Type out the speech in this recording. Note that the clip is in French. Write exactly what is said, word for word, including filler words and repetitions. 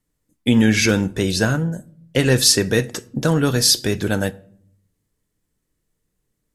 Une jeune paysanne élève ses bêtes dans le respect de la nature.